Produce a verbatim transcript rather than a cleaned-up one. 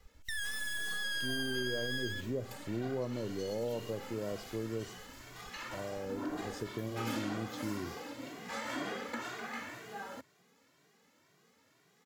que a energia flua melhor, para que as coisas, é, você tenha um ambiente